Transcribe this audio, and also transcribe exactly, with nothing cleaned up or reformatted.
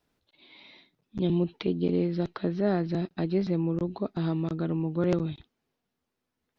Nyamutegerakazaza ageze mu rugo ahamagara umugore we